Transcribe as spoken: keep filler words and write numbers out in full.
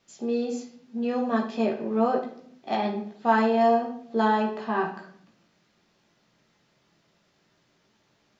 Smith, New Market Road, and Firefly Park.